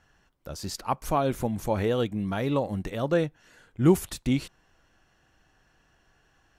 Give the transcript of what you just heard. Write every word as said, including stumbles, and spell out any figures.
Das ist Abfall vom vorherigen Meiler und Erde, luftdicht